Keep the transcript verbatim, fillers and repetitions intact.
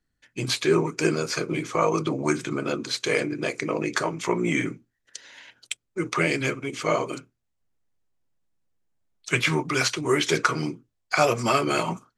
Instill within us, Heavenly Father, the wisdom and understanding that can only come from you. We're praying, Heavenly Father, that you will bless the words that come out of my mouth